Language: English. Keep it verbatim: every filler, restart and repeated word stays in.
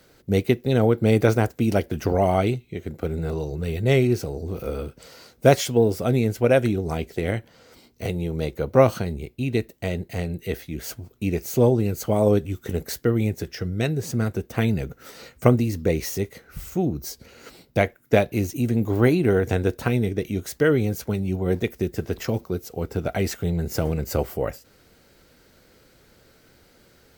Make it, you know, with may. It doesn't have to be like the dry. You can put in a little mayonnaise, a little uh, vegetables, onions, whatever you like there. And you make a bracha and you eat it. And, and if you eat it slowly and swallow it, you can experience a tremendous amount of tainug from these basic foods. That that is even greater than the tainug that you experienced when you were addicted to the chocolates or to the ice cream and so on and so forth.